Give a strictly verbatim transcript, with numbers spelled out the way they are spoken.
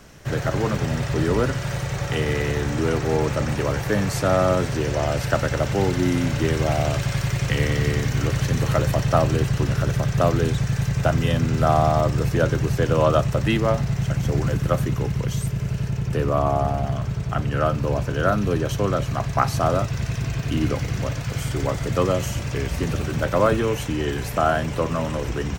de carbono, como hemos podido ver. Eh, luego también lleva defensas, lleva escape a Crapodi, lleva eh, los asientos calefactables, túneles calefactables, también la velocidad de crucero adaptativa, o sea que según el tráfico pues te va aminorando o acelerando ella sola, es una pasada. Y luego, bueno, pues igual que todas, es ciento setenta caballos y está en torno a unos veinte